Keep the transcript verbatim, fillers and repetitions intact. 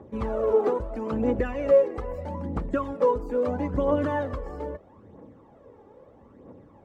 You doing it direct. Don't go to the corners.